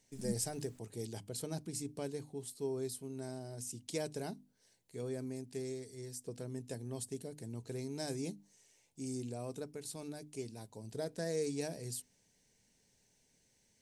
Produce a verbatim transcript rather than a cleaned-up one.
Interesante, porque las personas principales justo es una psiquiatra que obviamente es totalmente agnóstica, que no cree en nadie, y la otra persona que la contrata a ella es